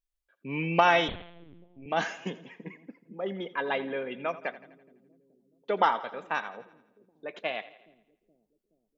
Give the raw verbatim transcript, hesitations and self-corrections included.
ไม่ไม่ไม่มีอะไรเลยนอกจากเจ้าบ่าวกับเจ้าสาวและแขก